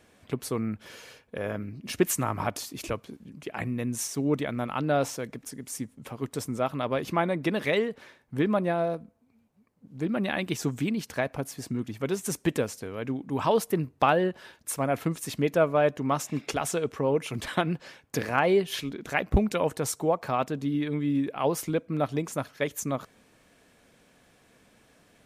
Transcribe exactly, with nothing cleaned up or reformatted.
Club so einen ähm, Spitznamen hat. Ich glaube, die einen nennen es so, die anderen anders. Da gibt es die verrücktesten Sachen. Aber ich meine, generell will man ja will man ja eigentlich so wenig Dreipatz wie es möglich, weil das ist das Bitterste, weil du, du haust den Ball zweihundertfünfzig Meter weit, du machst einen klasse Approach und dann drei, drei Punkte auf der Scorekarte, die irgendwie auslippen nach links, nach rechts, nach